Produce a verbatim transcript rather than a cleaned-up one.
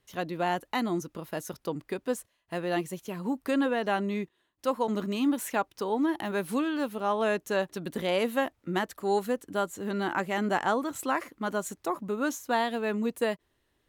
graduaat en onze professor Tom Kuppes, hebben we dan gezegd, ja, hoe kunnen wij dat nu toch ondernemerschap tonen? En wij voelden vooral uit de, de bedrijven met COVID dat hun agenda elders lag, maar dat ze toch bewust waren, wij moeten